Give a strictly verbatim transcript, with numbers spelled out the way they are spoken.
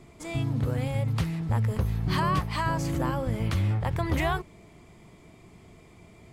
bread like a hot house flower, like I'm drunk.